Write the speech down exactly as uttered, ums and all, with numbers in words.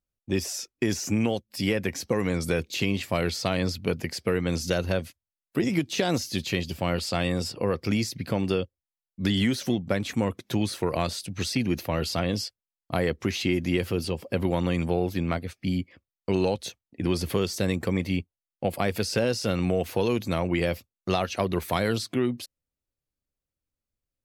This is not yet experiments that change fire science, but experiments that have pretty good chance to change the fire science, or at least become the, the useful benchmark tools for us to proceed with fire science. I appreciate the efforts of everyone involved in MagFP a lot. It was the first standing committee of I F S S, and more followed. Now we have large outdoor fires groups.